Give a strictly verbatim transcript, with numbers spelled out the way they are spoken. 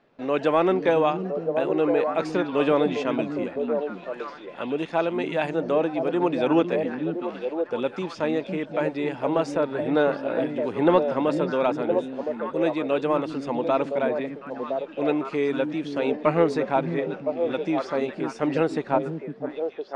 नौजवाननि कयो आहे ऐं उन में अक्सर नौजवाननि जी शामिल थी आहे ऐं मुंहिंजे ख़्याल में इहा हिन दौर जी वॾी मोटी ज़रूरत आहे त लतीफ़ साईं खे पंहिंजे हमअसर हिन जेको हिन वक़्तु हमअसर दौर आहे असांजो उन जे नौजवान नस्ल सां मुतारिफ़ कराइजे उन्हनि खे लतीफ़ साईं पढ़णु सेखारिजे लतीफ़ साईं खे सम्झणु सेखारिजे